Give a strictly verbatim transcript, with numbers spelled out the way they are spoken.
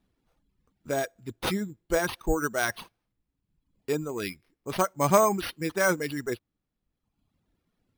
that the two best quarterbacks in the league, let's talk Mahomes, I mean, his dad was Major League Baseball.